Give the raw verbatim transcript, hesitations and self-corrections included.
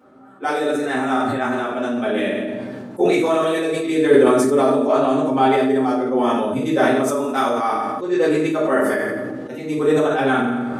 Lagi na sinahanap, hinahanapan ng mali. Kung ikaw naman yung naging leader doon, sigurado kung ano-ano kamali ang pinamagagawa mo. Hindi dahil masamang tao ka, kundi dahil hindi ka perfect. At hindi mo rin naman alam